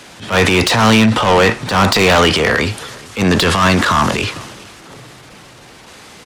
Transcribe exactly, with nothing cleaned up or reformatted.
by the Italian poet Dante Alighieri in the Divine Comedy.